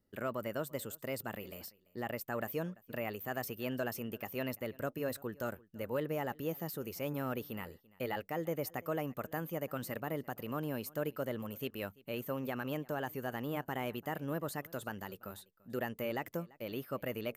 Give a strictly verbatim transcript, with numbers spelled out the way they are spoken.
robo de dos de sus tres barriles. La restauración, realizada siguiendo las indicaciones del propio escultor, devuelve a la pieza su diseño original. El alcalde destacó la importancia de conservar el patrimonio histórico del municipio e hizo un llamamiento a la ciudadanía para evitar nuevos actos vandálicos. Durante el acto, el hijo predilecto